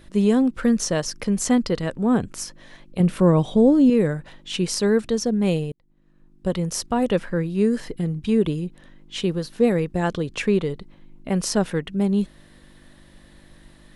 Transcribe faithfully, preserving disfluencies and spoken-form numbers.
The young princess consented at once, and for a whole year she served as a maid. But in spite of her youth and beauty, she was very badly treated, and suffered many